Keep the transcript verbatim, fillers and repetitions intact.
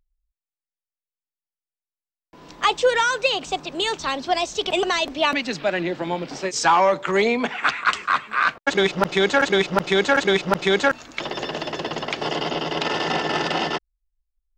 I chew it all day except at meal times when I stick it in my beer. Let me just butt in here for a moment to say sour cream. New computer, new computer, new computer.